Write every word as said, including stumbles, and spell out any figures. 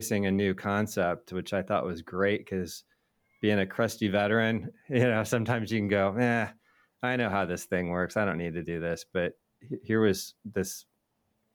a new concept, which I thought was great because being a crusty veteran, you know, sometimes you can go, eh, I know how this thing works. I don't need to do this. But here was this